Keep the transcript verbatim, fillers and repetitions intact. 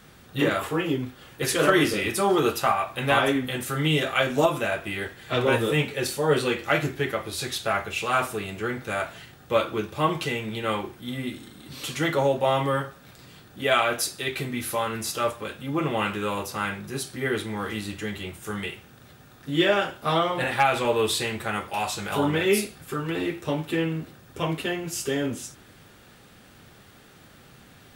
yeah. With cream. It's, it's crazy. Everything. It's over the top, and that I, and for me, I love that beer. I love but I it. think as far as like I could pick up a six pack of Schlafly and drink that, but with Pumpkin, you know, you to drink a whole bomber, yeah, it's it can be fun and stuff, but you wouldn't want to do that all the time. This beer is more easy drinking for me. Yeah, um, and it has all those same kind of awesome elements. For me, for me, Pumpkin, Pumpkin stands